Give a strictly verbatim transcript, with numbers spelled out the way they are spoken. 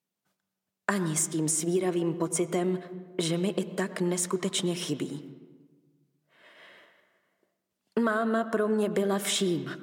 Ani s tím svíravým pocitem, že mi i tak neskutečně chybí. Máma pro mě byla vším.